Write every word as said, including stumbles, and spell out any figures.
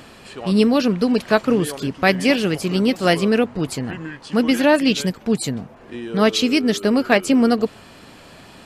И не можем думать как русские, поддерживать или нет Владимира Путина. Мы безразличны к Путину. Но очевидно, что мы хотим много